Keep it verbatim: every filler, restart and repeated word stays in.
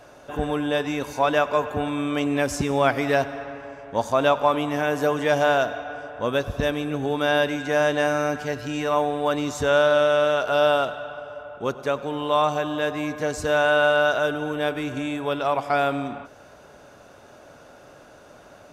الذي خلقكم من نفس واحدة وخلق منها زوجها وبث منهما رجالا كثيرا ونساء واتقوا الله الذي تساءلون به والأرحام